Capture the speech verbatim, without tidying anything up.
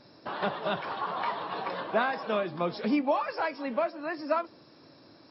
That's not his mug. He was actually busted. This is up.